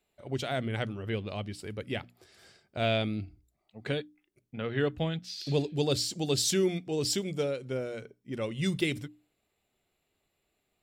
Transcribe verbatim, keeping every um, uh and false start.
which I mean I haven't revealed it obviously, but yeah. Um, okay. No hero points. We'll we'll ass- we'll assume we'll assume the the you know you gave the